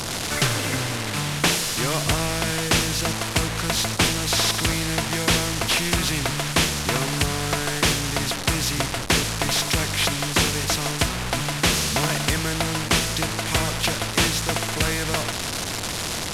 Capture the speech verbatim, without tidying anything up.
Your eyes are focused on a screen of your own choosing. Your mind is busy with distractions of its own. My imminent departure is the flavour